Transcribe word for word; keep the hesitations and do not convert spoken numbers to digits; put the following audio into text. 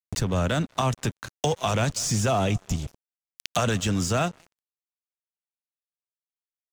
itibaren artık o araç size ait değil. Aracınıza